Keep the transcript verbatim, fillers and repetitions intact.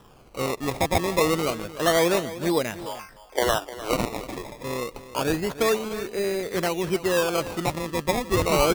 Eh, le está hablando Gabriel Ibáñez. Hola Gabriel, muy buenas. Hola. Eh, ¿Habéis visto hoy eh, en algún sitio las imágenes del penalti o no?